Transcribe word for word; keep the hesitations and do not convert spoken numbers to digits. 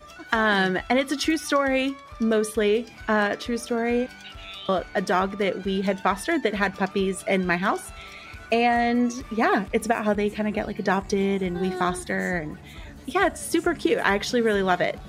Um, and it's a true story, mostly uh, true story. A dog that we had fostered that had puppies in my house. And yeah, it's about how they kind of get like adopted and we foster. And yeah, it's super cute. I actually really love it.